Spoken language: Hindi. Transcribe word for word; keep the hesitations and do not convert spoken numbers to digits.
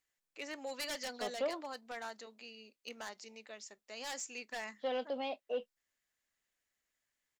किसी मूवी का जंगल है सोचो। क्या बहुत बड़ा जो कि इमेजिन नहीं कर सकते या असली का है? चलो तुम्हें एक